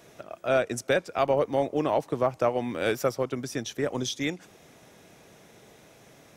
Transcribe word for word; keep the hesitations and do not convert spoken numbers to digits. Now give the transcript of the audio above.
äh, ins Bett, aber heute Morgen ohne aufgewacht. Darum äh, ist das heute ein bisschen schwer. Und es stehen